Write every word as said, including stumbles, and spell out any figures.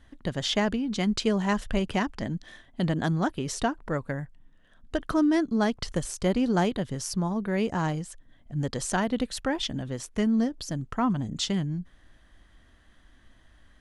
of a shabby, genteel half-pay captain and an unlucky stockbroker. But Clement liked the steady light of his small gray eyes and the decided expression of his thin lips and prominent chin.